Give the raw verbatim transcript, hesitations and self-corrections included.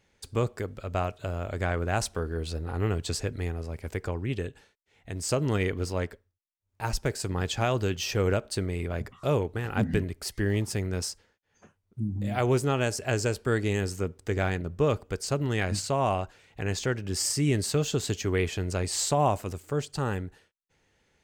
book about uh, a guy with Asperger's, and I don't know, it just hit me, and I was like, I think I'll read it. And suddenly it was like aspects of my childhood showed up to me, like, oh man, I've been experiencing this. Mm-hmm. I was not as, as Aspergian as the, the guy in the book, but suddenly I saw, and I started to see in social situations, I saw for the first time